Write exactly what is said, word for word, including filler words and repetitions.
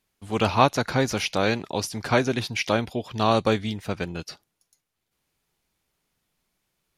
wurde harter Kaiserstein aus dem Kaiserlichen Steinbruch nahe bei Wien verwendet.